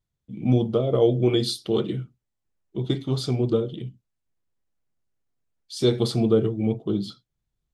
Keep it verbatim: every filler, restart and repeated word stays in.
Mudar algo na história. O que que você mudaria? Se é que você mudaria alguma coisa.